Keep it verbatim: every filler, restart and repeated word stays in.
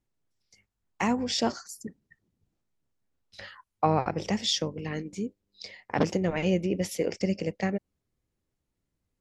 او شخص. اه قابلتها في الشغل عندي، قابلت النوعية دي، بس قلت لك اللي بتعمل.